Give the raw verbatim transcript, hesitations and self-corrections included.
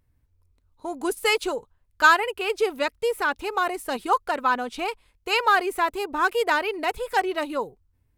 હું ગુસ્સે છું કારણ કે જે વ્યક્તિ સાથે મારે સહયોગ કરવાનો છે તે મારી સાથે ભાગીદારી નથી કરી રહ્યો.